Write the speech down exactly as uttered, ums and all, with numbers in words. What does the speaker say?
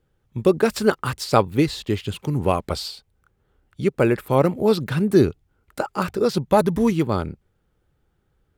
بہٕ گژھہٕ نہٕ اتھ سب وے سٹیشنس کن واپس۔ یہ پلیٹ فارم اوس گندٕ تہٕ اتھ ٲس بدبو یوان۔